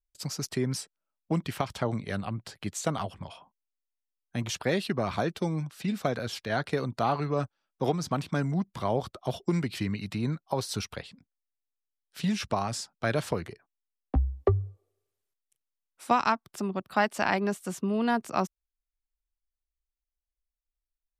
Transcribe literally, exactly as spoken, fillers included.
Systems und die Fachtagung Ehrenamt geht es dann auch noch. Ein Gespräch über Haltung, Vielfalt als Stärke und darüber, warum es manchmal Mut braucht, auch unbequeme Ideen auszusprechen. Viel Spaß bei der Folge. Vorab zum Rotkreuz-Ereignis des Monats aus